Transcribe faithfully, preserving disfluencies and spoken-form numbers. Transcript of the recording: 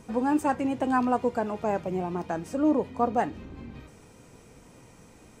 Gabungan saat ini tengah melakukan upaya penyelamatan seluruh korban.